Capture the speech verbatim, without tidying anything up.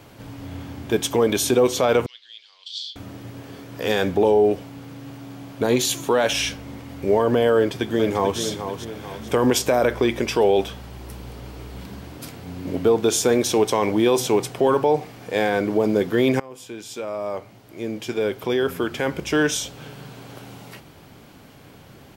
that's going to sit outside of my greenhouse and blow nice, fresh, warm air into the greenhouse, thermostatically controlled. We'll build this thing so it's on wheels, so it's portable, and when the greenhouse is uh, into the clear for temperatures,